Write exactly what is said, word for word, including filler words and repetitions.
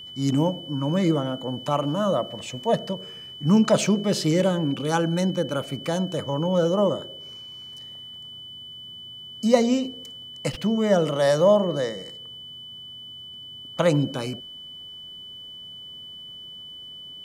Y no, no me iban a contar nada, por supuesto. Nunca supe si eran realmente traficantes o no de droga. Y allí estuve alrededor de treinta y